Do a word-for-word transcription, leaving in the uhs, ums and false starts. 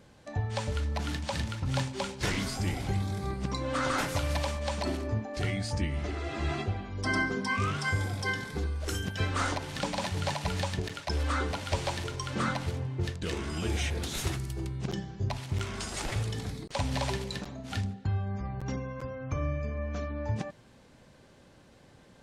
Tasty. Tasty. Delicious.